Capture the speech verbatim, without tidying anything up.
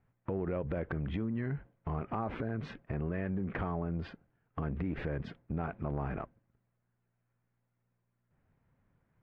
Odell Beckham Junior on offense and Landon Collins on defense, not in the lineup.